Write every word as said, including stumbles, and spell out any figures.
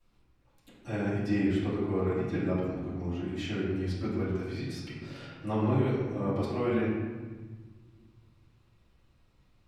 э, идеи, что такое родитель, да, потому как мы уже еще не испытывали это физически, но мы э, построили